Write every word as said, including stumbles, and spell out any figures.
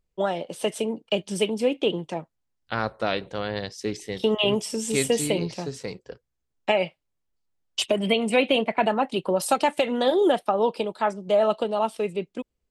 Não é, é setecentos, é duzentos e oitenta. Ah, tá. Então é seiscentos. quinhentos e sessenta. quinhentos e sessenta. É. Tipo, é duzentos e oitenta cada matrícula. Só que a Fernanda falou que no caso dela, quando ela foi ver pro